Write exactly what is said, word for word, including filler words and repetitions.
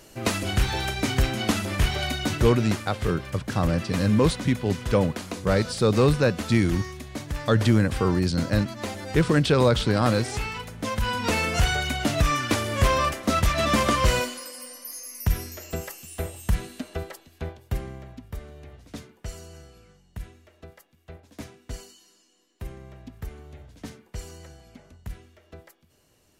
Go to the effort of commenting, and most people don't, right? So those that do are doing it for a reason. And if we're intellectually honest,